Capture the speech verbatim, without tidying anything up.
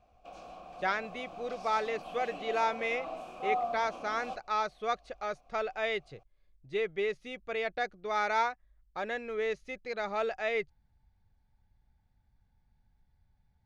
चान्दीपुर बालेश्वर जिलामे एकटा शान्त आ स्वच्छ स्थल अछि जे बेसी पर्यटक द्वारा अनन्वेषित रहल अछि।